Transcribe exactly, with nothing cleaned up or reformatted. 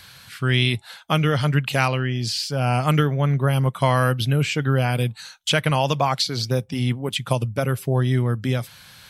free, under one hundred calories, uh, under one gram of carbs, no sugar added, checking all the boxes that the what you call the better for you or B F